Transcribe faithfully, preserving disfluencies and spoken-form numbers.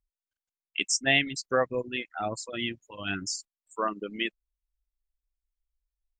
Its name is probably also influenced from the myth.